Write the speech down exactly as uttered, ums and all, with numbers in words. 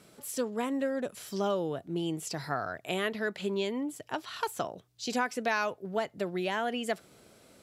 surrendered flow means to her and her opinions of hustle. She talks about what the realities of